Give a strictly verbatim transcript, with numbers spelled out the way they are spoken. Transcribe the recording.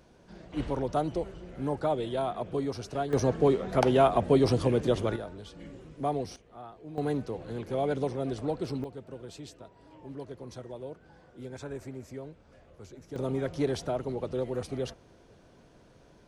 Y por lo tanto no cabe ya apoyos extraños, no apoyo, cabe ya apoyos en geometrías variables. Vamos a un momento en el que va a haber dos grandes bloques, un bloque progresista, un bloque conservador, y en esa definición pues Izquierda Unida quiere estar, Convocatoria por Asturias